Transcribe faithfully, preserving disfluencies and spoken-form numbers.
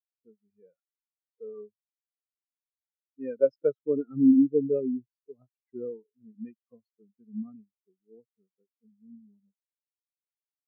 over here. So yeah, that's that's what I mean. Even though you still have to drill and it may cost a bit of money for water, but then wind water.